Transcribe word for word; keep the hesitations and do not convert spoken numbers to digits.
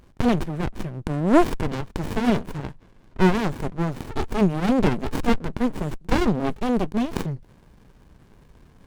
interruption brusque enough to silence her, or else it was innuendo that struck the princess dumb with indignation.